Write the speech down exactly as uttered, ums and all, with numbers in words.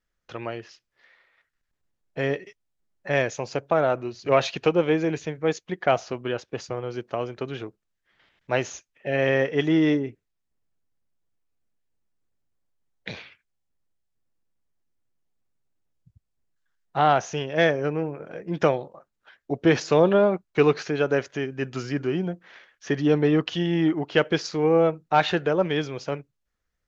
mas é, é, são separados. Eu acho que toda vez ele sempre vai explicar sobre as personas e tal em todo jogo. Mas é, ele. Ah, sim, é, eu não. Então, o persona, pelo que você já deve ter deduzido aí, né? Seria meio que o que a pessoa acha dela mesma, sabe?